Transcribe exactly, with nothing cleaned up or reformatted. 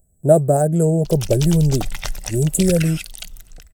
నా బ్యాగ్లో ఒక బల్లి ఉంది. ఏం చెయ్యాలి?